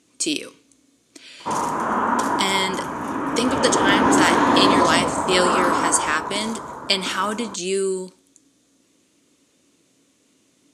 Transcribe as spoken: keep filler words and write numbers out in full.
to you. And think of the times that in your life failure has happened, and how did you